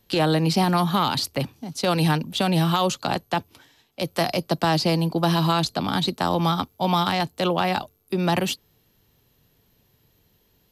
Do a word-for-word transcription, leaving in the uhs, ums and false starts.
kaikkialle, niin sehän on haaste. Et se on ihan, se on ihan hauskaa, että, että, että pääsee niin kuin vähän haastamaan sitä omaa, omaa ajattelua ja ymmärrystä.